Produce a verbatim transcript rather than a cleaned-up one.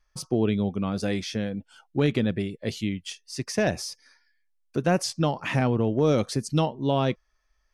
sporting organisation, we're going to be a huge success. But that's not how it all works. It's not like